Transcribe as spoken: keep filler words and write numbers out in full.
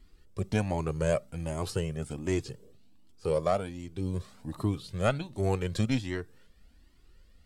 put them on the map, and now I'm saying as a legend. So a lot of these dudes, recruits, and I knew going into this year,